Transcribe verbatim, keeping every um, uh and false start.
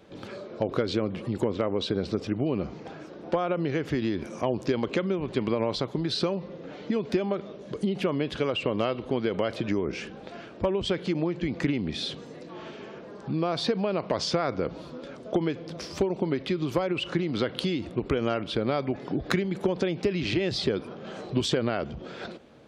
a ocasião de encontrar você nesta tribuna para me referir a um tema que é ao mesmo tempo da nossa comissão e um tema intimamente relacionado com o debate de hoje. Falou-se aqui muito em crimes. Na semana passada, foram cometidos vários crimes aqui no plenário do Senado, o crime contra a inteligência do Senado.